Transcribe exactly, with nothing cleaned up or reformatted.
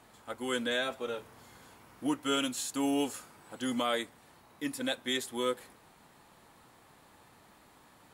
I go in there, I've got a wood burning stove, I do my internet based work.